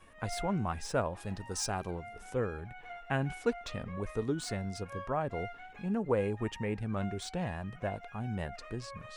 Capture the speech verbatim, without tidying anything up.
I swung myself into the saddle of the third, and flicked him with the loose ends of the bridle in a way which made him understand that I meant business.